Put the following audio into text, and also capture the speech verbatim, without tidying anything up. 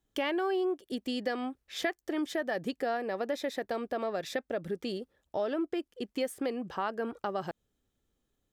कैनोइङ्ग् इतीदं षट्त्रिंशदधिक नवदशशतं तमवर्षप्रभृति ओलिम्पिक् इत्यस्मिन् भागम् अवहत्।